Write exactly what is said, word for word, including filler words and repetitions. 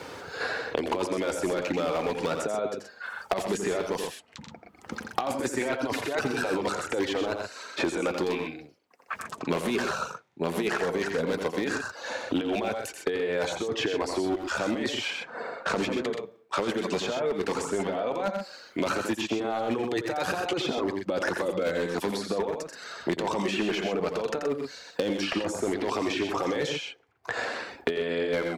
הם כל הזמן מנסים רק עם הרמות מהצד, אף מסירת מפ... אף מסירת מפתח בכלל במחצית הראשונה, שזה נתון מביך, מביך, מביך, באמת מביך, לעומת אשדוד שהם עשו חמש, חמישה בעיטות, חמש בעיטות לשער בתוך עשרים וארבע, מחצית שנייה נו בעיטה אחת לשער בהתקפות מסודרות, מתוך חמישים ושמונה בטוטל, הם שלוש עשרה מתוך חמישים וחמש,